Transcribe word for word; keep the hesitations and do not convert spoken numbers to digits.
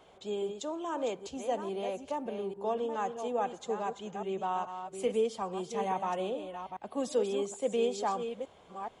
ပြင်ကျွန်းလှနဲ့ထိစပ်နေတဲ့ကန့်ဘလူကောလင်းကကျေးရွာတချို့ကပြည်သူတွေပါစစ်ဘေးရှောင်နေကြရပါတယ်။အခုဆိုရင်စစ်ဘေးရှောင်